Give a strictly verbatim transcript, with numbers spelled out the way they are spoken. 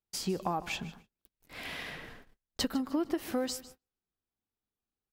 C option. To conclude the first